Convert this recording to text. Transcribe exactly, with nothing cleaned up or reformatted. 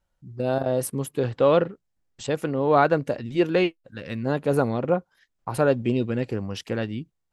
ده اسمه استهتار. شايف ان هو عدم تقدير ليا، لان انا كذا مره حصلت بيني وبينك المشكله دي،